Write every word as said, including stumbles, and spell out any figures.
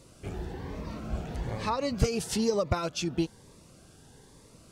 How did they feel about you being